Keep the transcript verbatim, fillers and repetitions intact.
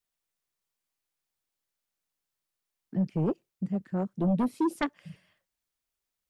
OK, d'accord. Donc deux fils.